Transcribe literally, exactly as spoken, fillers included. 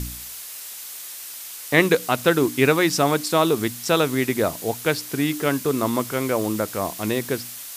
and అతడు ఇరవై సంవత్సరాలు విచ్చలవిడిగా ఒక్క స్త్రీకంటూ నమ్మకంగా ఉండక అనేక